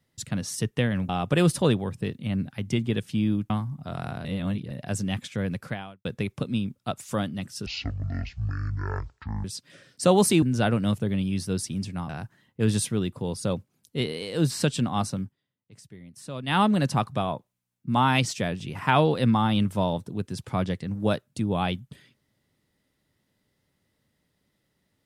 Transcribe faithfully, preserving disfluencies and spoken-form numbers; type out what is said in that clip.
just kind of sit there. and uh, But it was totally worth it. And I did get a few uh, you know, as an extra in the crowd, but they put me up front next to some of those main actors. So we'll see. I don't know if they're going to use those scenes or not. Uh, it was just really cool. So it, it was such an awesome experience. So now I'm going to talk about my strategy. How am I involved with this project, and what do I